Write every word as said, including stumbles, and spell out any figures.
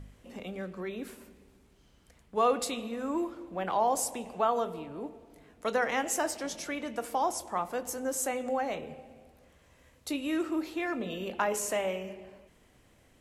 in your grief. Woe to you when all speak well of you, for their ancestors treated the false prophets in the same way. To you who hear me, I say,